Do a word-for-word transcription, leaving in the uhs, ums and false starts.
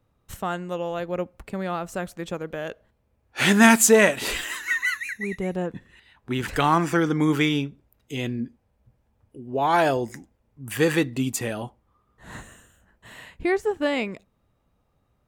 fun little like, what a, can we all have sex with each other bit. And that's it. We did it. We've gone through the movie in wild, vivid detail. Here's the thing.